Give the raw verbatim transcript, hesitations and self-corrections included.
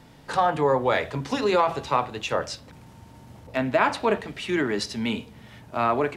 Condor away, completely off the top of the charts. And that's what a computer is to me. Uh, what a